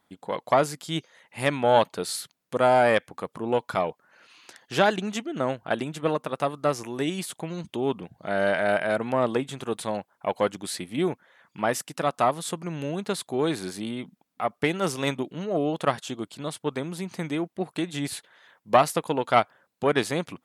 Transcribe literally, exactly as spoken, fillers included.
e quase que remotas para a época, para o local. Já a Lindbe não, a Lindbe ela tratava das leis como um todo, é, era uma lei de introdução ao Código Civil, mas que tratava sobre muitas coisas, e apenas lendo um ou outro artigo aqui nós podemos entender o porquê disso. Basta colocar, por exemplo,